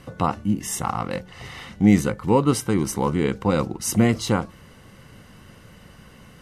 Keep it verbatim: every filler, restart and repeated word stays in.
pa i Save. Nizak vodostaj uslovio je pojavu smeća